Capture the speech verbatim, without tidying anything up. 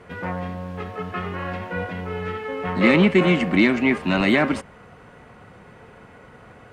Леонид Ильич Брежнев на ноябрь